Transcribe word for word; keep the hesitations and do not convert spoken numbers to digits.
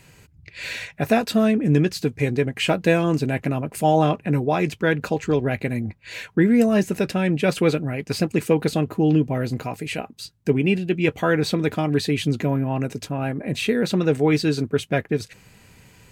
At that time, in the midst of pandemic shutdowns and economic fallout and a widespread cultural reckoning, we realized that the time just wasn't right to simply focus on cool new bars and coffee shops, that we needed to be a part of some of the conversations going on at the time and share some of the voices and perspectives